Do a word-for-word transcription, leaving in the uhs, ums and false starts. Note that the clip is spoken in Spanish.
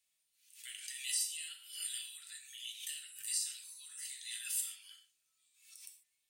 Pertenecía a la Orden Militar de San Jorge de Alfama.